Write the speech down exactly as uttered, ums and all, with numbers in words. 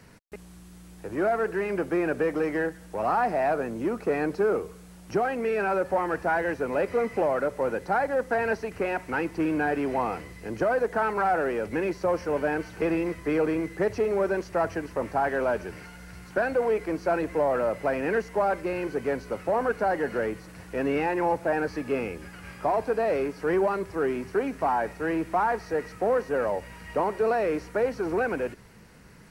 Have you ever dreamed of being a big leaguer? Well, I have, and you can too. Join me and other former Tigers in Lakeland, Florida for the Tiger Fantasy Camp nineteen ninety-one. Enjoy the camaraderie of many social events, hitting, fielding, pitching with instructions from Tiger legends. Spend a week in sunny Florida playing inter-squad games against the former Tiger greats in the annual fantasy game. Call today, three one three, three five three, five six four zero. Don't delay, space is limited.